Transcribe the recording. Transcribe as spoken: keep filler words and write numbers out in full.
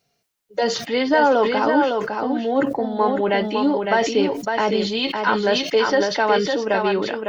Després de l'Holocaust, un mur commemoratiu va ser erigit amb les peces que van sobreviure.